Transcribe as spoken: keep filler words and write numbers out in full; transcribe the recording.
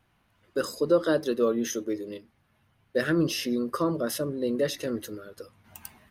به خدا قدر داریوش رو بدونین. به همین شیرین کام قسم لنگش کمی تو مردا.